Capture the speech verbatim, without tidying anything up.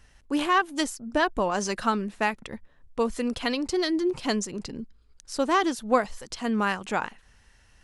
We have this Beppo as a common factor, both in Kennington and in Kensington, so that is worth a ten-mile drive.